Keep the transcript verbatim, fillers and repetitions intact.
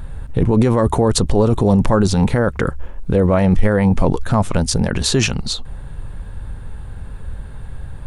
It will give our courts a political and partisan character, thereby impairing public confidence in their decisions.